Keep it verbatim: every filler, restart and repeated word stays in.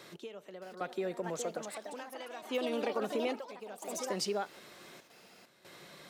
Quiero celebrarlo aquí hoy con vosotros. Una celebración y un reconocimiento que quiero hacer extensiva